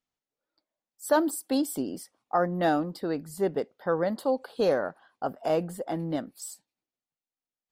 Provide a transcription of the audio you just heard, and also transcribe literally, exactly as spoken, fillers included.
Some species are known to exhibit parental care of eggs and nymphs.